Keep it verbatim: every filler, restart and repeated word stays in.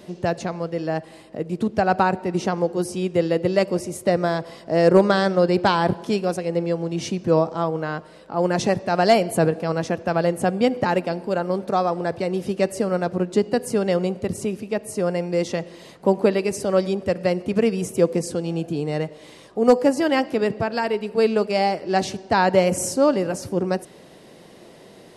Diciamo del, eh, di tutta la parte diciamo così del, dell'ecosistema eh, romano dei parchi, cosa che nel mio municipio ha una, ha una certa valenza, perché ha una certa valenza ambientale, che ancora non trova una pianificazione, una progettazione e un'intensificazione invece con quelle che sono gli interventi previsti o che sono in itinere. Un'occasione anche per parlare di quello che è la città adesso, le trasformazioni